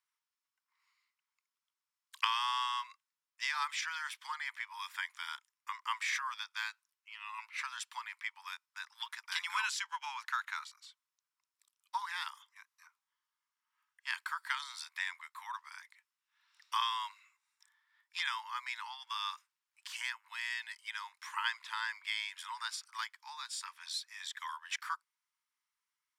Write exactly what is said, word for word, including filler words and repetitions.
Um, yeah, I'm sure there's plenty of people that think that. I'm, I'm sure that that, you know, I'm sure there's plenty of people that, that look at that. Can you win a Super Bowl with Kirk Cousins? Oh, yeah. Yeah, yeah. Yeah, Kirk Cousins is a damn good quarterback. Um, you know, I mean, all the can't win, you know, primetime games and all that, like, all that stuff is, is garbage. Kirk